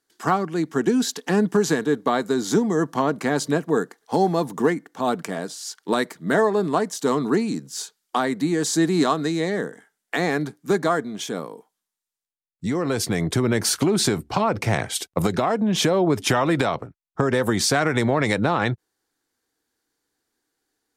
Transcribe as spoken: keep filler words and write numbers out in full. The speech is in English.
Proudly produced and presented by the Zoomer Podcast Network, home of great podcasts like Marilyn Lightstone Reads, Idea City on the Air, and The Garden Show. You're listening to an exclusive podcast of The Garden Show with Charlie Dobbin, heard every Saturday morning at nine